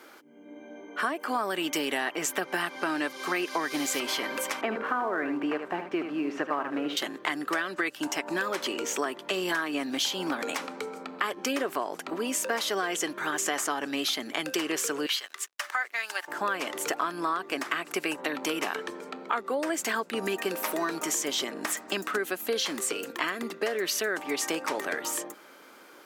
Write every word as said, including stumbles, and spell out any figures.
High-quality data is the backbone of great organizations, empowering the effective use of automation and groundbreaking technologies like A I and machine learning. At DataVault, we specialize in process automation and data solutions, partnering with clients to unlock and activate their data. Our goal is to help you make informed decisions, improve efficiency, and better serve your stakeholders.